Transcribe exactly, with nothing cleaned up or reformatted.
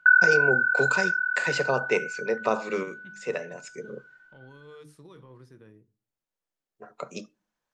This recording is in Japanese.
はい、もうごかい会社変わってんですよね。バブル世代なんですけど。あ、えーすごいバブル世代。なんかい